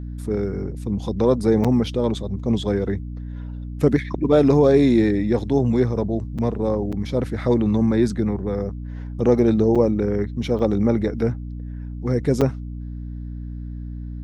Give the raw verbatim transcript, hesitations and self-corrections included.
في في المخدرات زي ما هم اشتغلوا ساعة ما كانوا صغيرين. فبيحاولوا بقى اللي هو ايه ياخدوهم ويهربوا مرة، ومش عارف يحاولوا ان هم يسجنوا الر- الراجل اللي هو اللي مشغل الملجأ ده، وهكذا.